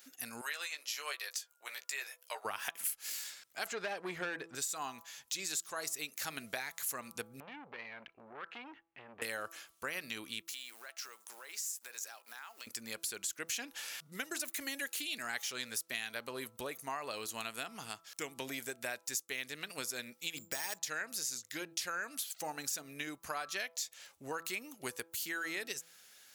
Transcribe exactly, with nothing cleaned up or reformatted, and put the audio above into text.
and really enjoyed it when it did arrive. After that, we heard the song Jesus Christ Ain't Coming Back from the new band Working and their brand new E P Retro Grace that is out now, linked in the episode description. Members of Commander Keen are actually in this band. I believe Blake Marlowe is one of them. Uh, don't believe that that disbandment was in any bad terms. This is good terms, forming some new project. Working with a period is...